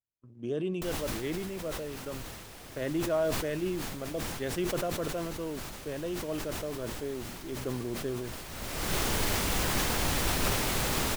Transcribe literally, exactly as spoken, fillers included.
Bear ही नहीं कर पाता, झेल ही नहीं पाता एकदम। पहली का पहली मतलब जैसे ही पता पड़ता मैं तो पहले ही कॉल करता हूँ घर पे एकदम रोते हुए।